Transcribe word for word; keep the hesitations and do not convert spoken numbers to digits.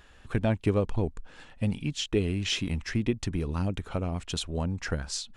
could not give up hope, and each day she entreated to be allowed to cut off just one tress.